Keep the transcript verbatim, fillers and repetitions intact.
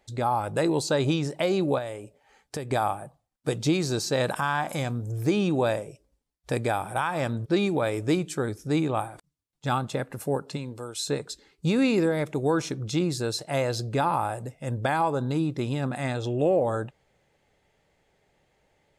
God. They will say He's a way to God. But Jesus said, I am the way to God. I am the way, the truth, the life. John chapter fourteen, verse six. You either have to worship Jesus as God and bow the knee to Him as Lord,